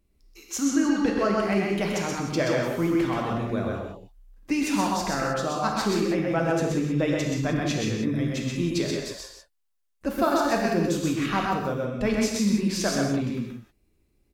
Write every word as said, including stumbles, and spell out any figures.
It's a little bit like a get-out-of-jail-free card, if you will. These heart scarabs are actually a relatively late invention in ancient Egypt. The first evidence we have of them dates to the seventeenth